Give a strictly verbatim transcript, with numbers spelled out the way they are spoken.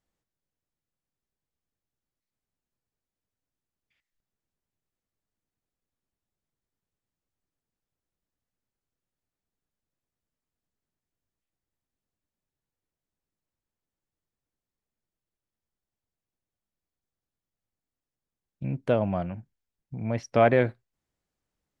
Então, mano, uma história